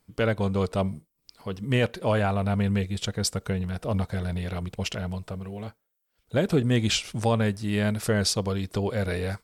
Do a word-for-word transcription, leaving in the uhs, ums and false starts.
belegondoltam, hogy miért ajánlanám én mégiscsak ezt a könyvet, annak ellenére, amit most elmondtam róla. Lehet, hogy mégis van egy ilyen felszabadító ereje